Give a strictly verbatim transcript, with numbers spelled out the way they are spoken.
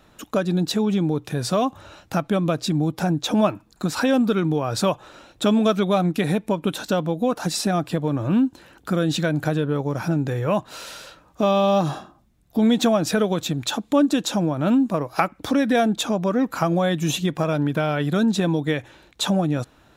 수까지는 채우지 못해서 답변받지 못한 청원, 그 사연들을 모아서 전문가들과 함께 해법도 찾아보고 다시 생각해보는 그런 시간 가져보려고 하는데요. 어, 국민청원 새로 고침 첫 번째 청원은 바로 악플에 대한 처벌을 강화해 주시기 바랍니다. 이런 제목의 청원이었습니다.